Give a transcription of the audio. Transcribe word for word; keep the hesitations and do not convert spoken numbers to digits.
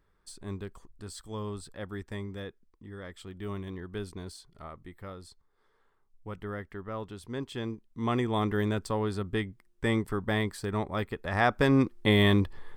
and to disclose everything that you're actually doing in your business, uh, because what Director Bell just mentioned, money laundering, that's always a big thing for banks. They don't like it to happen, and